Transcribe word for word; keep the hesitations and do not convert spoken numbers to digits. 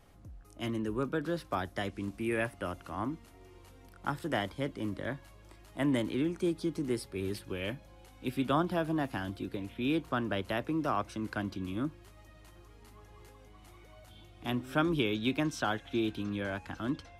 and in the web address part type in P O F dot com. After that, hit enter, and then it will take you to this page where if you don't have an account, you can create one by tapping the option continue, and from here you can start creating your account.